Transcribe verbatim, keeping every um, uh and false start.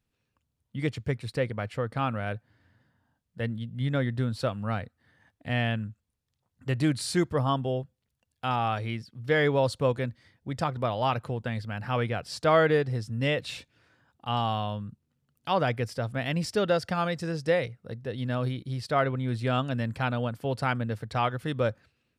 you get your pictures taken by Troy Conrad, then you, you know you're doing something right. And the dude's super humble. Uh, he's very well-spoken. We talked about a lot of cool things, man. How he got started, his niche, um, all that good stuff, man. And he still does comedy to this day. Like, the, you know, he he started when he was young and then kind of went full-time into photography. But